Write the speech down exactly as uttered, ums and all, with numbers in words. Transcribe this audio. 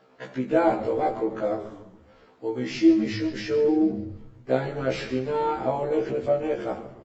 קפידה התורה כל כך, הוא משיב משום שהוא דהיינו השכינה ההולך לפניך.